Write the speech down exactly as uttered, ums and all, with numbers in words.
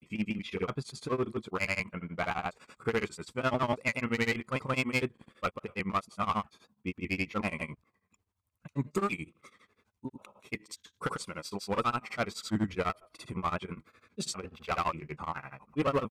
T V show episodes, rank them bad Christmas films, animated, claimed, but they must not be featuring. And three, look, it's Christmas, so let's not try to scrooge up too much and just have a jolly good time. We love